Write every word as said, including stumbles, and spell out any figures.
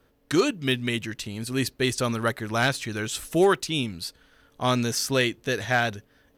good mid-major teams, at least based on the record last year. There's four teams on this slate that had